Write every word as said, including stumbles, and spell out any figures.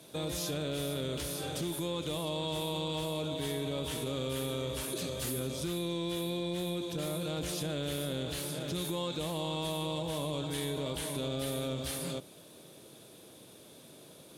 تو گودال میرفته یه زودتر از شب تو گودال میرفته